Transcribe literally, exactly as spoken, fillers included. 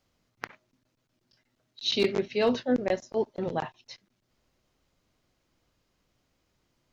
She refilled her vessel and left.